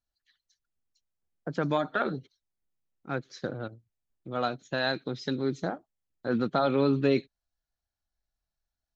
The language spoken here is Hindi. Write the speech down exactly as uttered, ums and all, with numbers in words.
अच्छा, बॉटल। अच्छा, बड़ा अच्छा यार क्वेश्चन पूछा। अरे बताओ, रोज देख।